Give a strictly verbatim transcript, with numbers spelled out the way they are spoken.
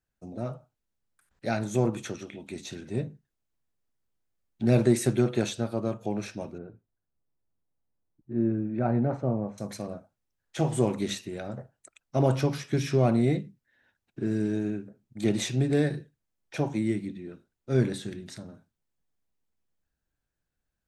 Yani zor bir çocukluk geçirdi. Neredeyse dört yaşına kadar konuşmadı. Ee, yani nasıl anlatsam sana? Çok zor geçti ya. Ama çok şükür şu an iyi. Ee, gelişimi de çok iyiye gidiyor. Öyle söyleyeyim sana.